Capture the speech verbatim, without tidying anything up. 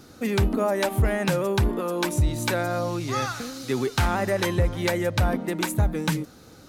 You call your friend, oh, oh, sister, oh, yeah. They will add a leg, yeah, your back, they be stabbing you.